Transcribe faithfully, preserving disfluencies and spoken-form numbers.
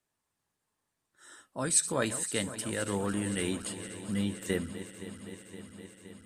Oes gwaith gen ti ar ôl i'w wneud neu ddim?